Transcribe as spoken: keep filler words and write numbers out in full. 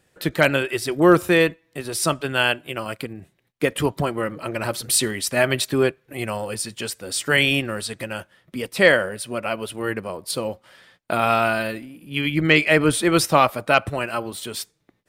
to kind of, is it worth it? Is it something that, you know, I can get to a point where I'm, I'm going to have some serious damage to it? You know, is it just a strain or is it going to be a tear is what I was worried about. So uh, you, you make, it was, it was tough at that point. I was just